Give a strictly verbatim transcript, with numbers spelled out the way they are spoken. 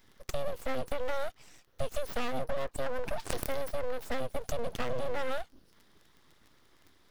तीन फ्राई करना है। देखिए फ्राई बनाते हैं वन टू थ्री से हमने फ्राई करके निकाल लेना है।